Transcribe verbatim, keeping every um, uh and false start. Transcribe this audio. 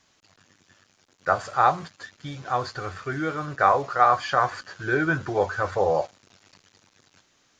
Das Amt ging aus der früheren Gaugrafschaft Löwenburg hervor.